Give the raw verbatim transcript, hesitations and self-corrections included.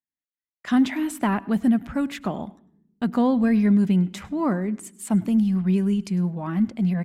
Contrast that with an approach goal, a goal where you're moving towards something you really do want and you're